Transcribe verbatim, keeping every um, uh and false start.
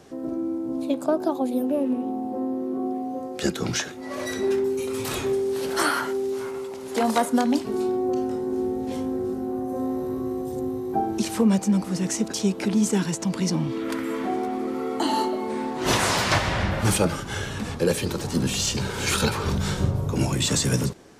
C'est quand qu'elle revient, maman? Bientôt, mon chéri. Tu embrasses maman? Il faut maintenant que vous acceptiez que Lisa reste en prison. Ma femme, elle a fait une tentative de suicide. Je voudrais la voir. Comment on réussit à s'évader?